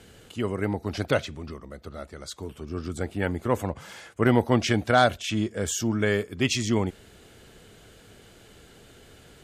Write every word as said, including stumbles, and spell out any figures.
Io vorremmo concentrarci, buongiorno, bentornati all'ascolto, Giorgio Zanchini al microfono, vorremmo concentrarci eh, sulle decisioni